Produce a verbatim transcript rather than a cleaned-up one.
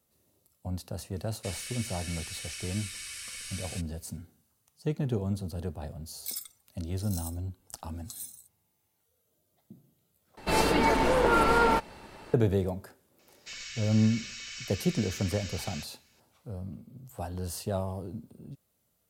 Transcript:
und dass wir das, was du uns sagen möchtest, verstehen und auch umsetzen. Segne du uns und sei du bei uns. In Jesu Namen. Amen. Bewegung. Ähm, der Titel ist schon sehr interessant, ähm, weil es ja